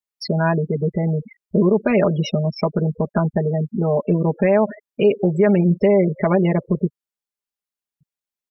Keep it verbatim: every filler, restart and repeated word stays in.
nazionali che dei temi europei. Oggi c'è uno sciopero importante a livello europeo e ovviamente il Cavaliere ha potuto